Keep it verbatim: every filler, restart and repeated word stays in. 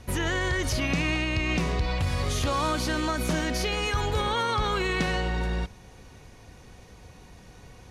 自己说什么自己永不